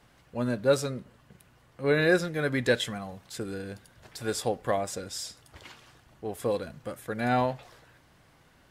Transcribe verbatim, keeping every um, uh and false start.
one that doesn't, when it isn't going to be detrimental to the to this whole process, we'll fill it in. But for now,